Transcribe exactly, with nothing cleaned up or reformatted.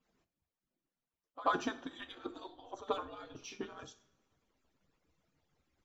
а четыре это вторая часть.